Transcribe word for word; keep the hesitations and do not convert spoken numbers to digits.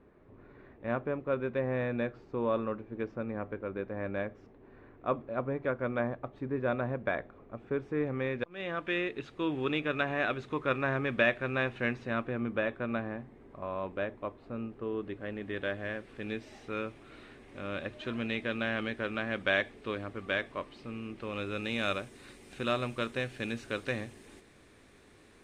यहाँ पे हम कर देते हैं नेक्स्ट, सो ऑल नोटिफिकेशन यहाँ पे कर देते हैं नेक्स्ट। अब अब हमें क्या करना है, अब सीधे जाना है बैक। अब फिर से हमें हमें यहाँ पे इसको वो नहीं करना है, अब इसको करना है हमें बैक करना है फ्रेंड्स। यहाँ पे हमें बैक करना है और बैक ऑप्शन तो दिखाई नहीं दे रहा है। फिनिश एक्चुअल में नहीं करना है, हमें करना है बैक। तो यहाँ पे बैक ऑप्शन तो नज़र नहीं आ रहा है। फ़िलहाल हम करते हैं फिनिश करते हैं।